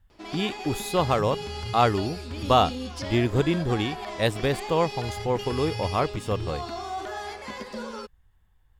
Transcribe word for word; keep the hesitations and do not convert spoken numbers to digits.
ই উচ্চ হাৰত আৰু বা দীৰ্ঘদিন ধৰি এছবেষ্টৰ সংস্পৰ্শলৈ অহাৰ পিছত হয়।